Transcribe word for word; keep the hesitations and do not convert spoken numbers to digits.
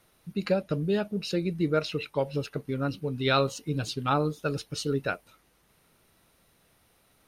Hípica també ha aconseguit diversos cops els campionats mundials i nacionals de l'especialitat.